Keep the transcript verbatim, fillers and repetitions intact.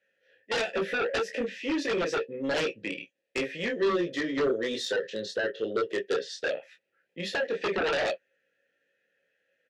Yeah, and for as confusing as it might be, if you really do your research and start to look at this stuff, you start to figure it out.